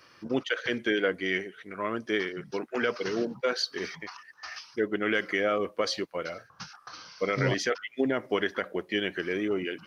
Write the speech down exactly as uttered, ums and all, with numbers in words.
mucha gente de la que normalmente formula preguntas, eh, creo que no le ha quedado espacio para, para realizar ninguna por estas cuestiones que le digo y el,